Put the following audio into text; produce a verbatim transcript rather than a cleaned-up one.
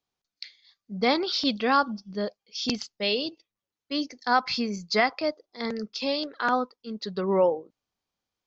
Then he dropped the, his spade, picked up his jacket, and came out into the road.